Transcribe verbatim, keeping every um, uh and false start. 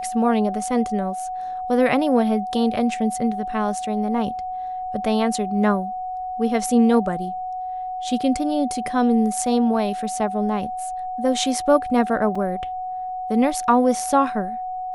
Next morning of the sentinels, whether anyone had gained entrance into the palace during the night, but they answered, "No, we have seen nobody." She continued to come in the same way for several nights, though she spoke never a word. The nurse always saw her,